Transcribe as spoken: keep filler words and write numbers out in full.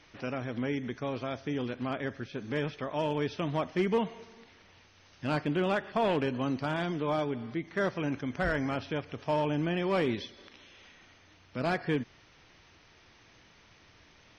that I have made because I feel that my efforts at best are always somewhat feeble. And I can do like Paul did one time, though I would be careful in comparing myself to Paul in many ways. But I could